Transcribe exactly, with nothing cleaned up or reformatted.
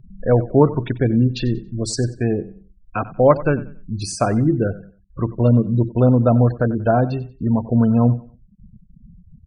é o corpo que permite você ter a porta de saída pro plano, do plano da mortalidade e uma comunhão